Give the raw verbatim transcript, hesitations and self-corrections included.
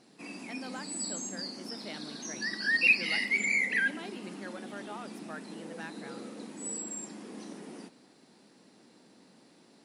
And the lack of filter is a family trait. If you're lucky, you might even hear one of our dogs barking in the background.